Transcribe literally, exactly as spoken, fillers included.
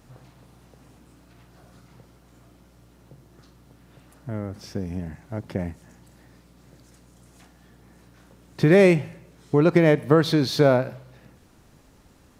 Oh, let's see here. Okay. Today, we're looking at verses uh,